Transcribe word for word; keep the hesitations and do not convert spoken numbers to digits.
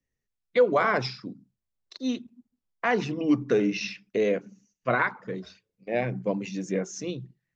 Eu acho que as lutas é, fracas, né, vamos dizer assim,